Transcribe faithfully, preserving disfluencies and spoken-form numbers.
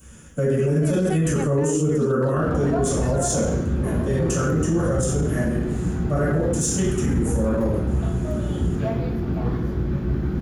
Lady Linton interposed with the remark that it was all settled, and then turning to her husband added, "But I want to speak to you for a moment."